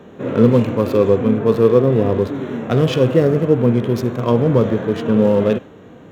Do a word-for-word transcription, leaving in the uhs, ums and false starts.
الان بانک پاس آگاد بانک پاس آگاد هم محباس. الان شاکی از اینکه خب بانک توسعه تعاون باید بیاد پشت ما، ولی